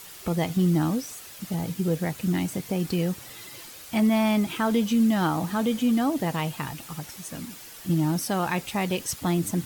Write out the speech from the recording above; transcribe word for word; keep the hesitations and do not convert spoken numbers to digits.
people that he knows, that he would recognize that they do. And then, how did you know? How did you know that I had autism? You know, so I tried to explain some